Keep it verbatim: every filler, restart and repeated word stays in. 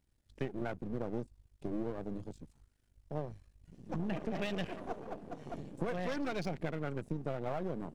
Usted, la primera vez que vio a doña Josefa. Oh, una estupenda. ¿Fue, ¿Fue una de esas carreras de cinta de caballo o no?